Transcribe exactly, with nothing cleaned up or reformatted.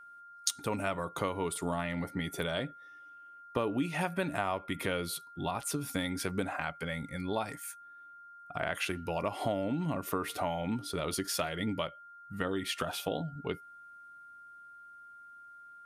don't have our co-host Ryan with me today, but we have been out because lots of things have been happening in life. I actually bought a home, our first home, so that was exciting, but very stressful with